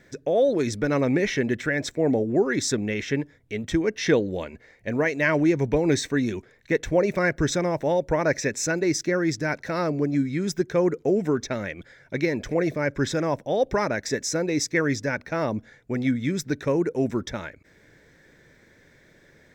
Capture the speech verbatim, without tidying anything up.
has always been on a mission to transform a worrisome nation into a chill one. And right now we have a bonus for you. Get twenty-five percent off all products at Sunday Scaries dot com when you use the code OVERTIME. Again, twenty-five percent off all products at Sunday Scaries dot com when you use the code OVERTIME.